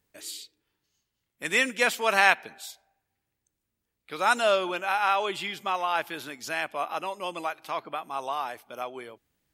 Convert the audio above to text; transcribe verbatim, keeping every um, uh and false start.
Yes. And then guess what happens? Because I know, and I always use my life as an example. I don't normally like to talk about my life, but I will.